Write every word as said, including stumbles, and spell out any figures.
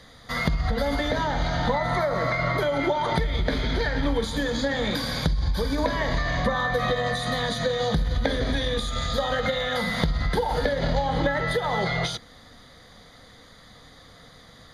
Columbia, Hartford, Milwaukee, Saint Louis, Maine. Where you at? Providence, Nashville, Memphis, Lauderdale, Portland, Orlando.